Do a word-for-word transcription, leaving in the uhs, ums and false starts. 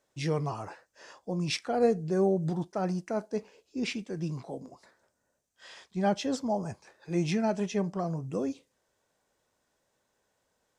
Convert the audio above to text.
legionar, o mișcare de o brutalitate ieșită din comun. Din acest moment, legiunea trece în planul doi,